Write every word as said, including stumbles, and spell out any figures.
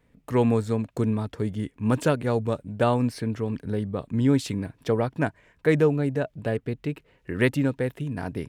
Chromosome ꯀꯨꯟꯃꯥꯊꯣꯏꯒꯤ ꯃꯆꯥꯛ ꯌꯥꯎꯕ down syndrome ꯂꯩꯕ ꯃꯤꯑꯣꯏꯁꯤꯡꯅ ꯆꯥꯎꯔꯥꯛꯅ ꯀꯩꯗꯧꯉꯩꯗ ꯗꯥꯏꯑꯦꯕꯦꯇꯤꯛ ꯔꯦꯇꯤꯅꯣꯄꯦꯊꯤ ꯅꯥꯗꯦ꯫